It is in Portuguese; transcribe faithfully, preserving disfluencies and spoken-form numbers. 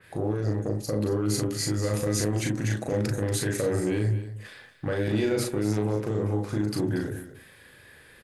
coisa no computador, se eu precisar fazer um tipo de conta que eu não sei fazer, a maioria das coisas eu vou pro, eu vou pro YouTube, velho.